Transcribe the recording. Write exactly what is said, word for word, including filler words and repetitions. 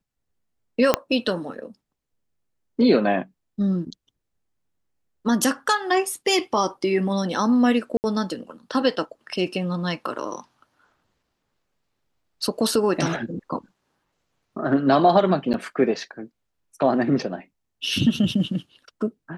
いや、いいと思うよ。いいよね。うん。まあ若干ライスペーパーっていうものにあんまりこう、なんていうのかな、食べた経験がないから、そこすごい楽しみかも。あの生春巻きの服でしか使わないんじゃない？服